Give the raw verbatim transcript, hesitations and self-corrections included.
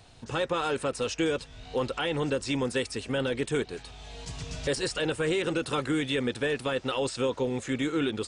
Piper Alpha zerstört und hundertsiebenundsechzig Männer getötet. Es ist eine verheerende Tragödie mit weltweiten Auswirkungen für die Ölindustrie.